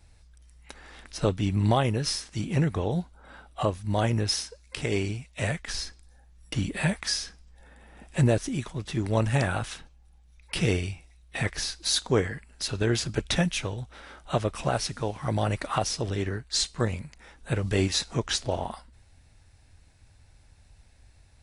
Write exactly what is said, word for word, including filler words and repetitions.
So it'll be minus the integral of minus kx dx, and that's equal to one half kx squared. So there's the potential of a classical harmonic oscillator spring that obeys Hooke's law.